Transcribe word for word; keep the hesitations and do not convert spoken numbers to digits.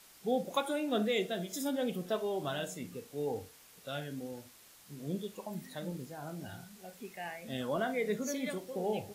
뭐 복합적인 건데 일단 위치 선정이 좋다고 말할 수 있겠고 그 다음에 뭐 운도 조금 작용되지 않았나. 럭키가이. 네, 워낙에 이제 흐름이 좋고